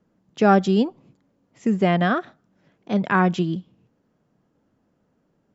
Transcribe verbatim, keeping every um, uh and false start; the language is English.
Georgene Susana and Argie